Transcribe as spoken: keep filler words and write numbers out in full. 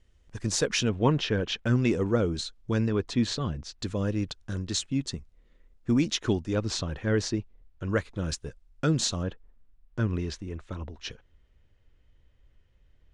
The conception of one church only arose when there were two sides, divided and disputing, who each called the other side heresy and recognized their own side only as the infallible church.